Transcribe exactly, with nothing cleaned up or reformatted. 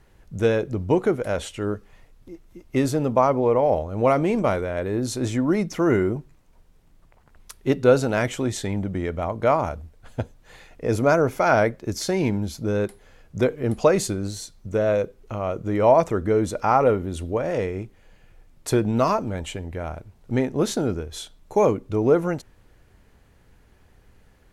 that the book of Esther is in the Bible at all. And what I mean by that is, as you read through, it doesn't actually seem to be about God. As a matter of fact, it seems that there, in places that uh, the author goes out of his way to not mention God. I mean, listen to this. Quote, deliverance